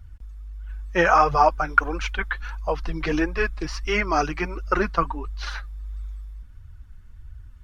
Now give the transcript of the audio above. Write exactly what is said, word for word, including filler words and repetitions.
Er erwarb ein Grundstück auf dem Gelände des ehemaligen Ritterguts.